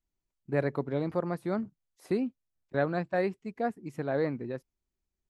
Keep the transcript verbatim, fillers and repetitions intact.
de recopilar la información, sí, crear unas estadísticas y se la vende. Ya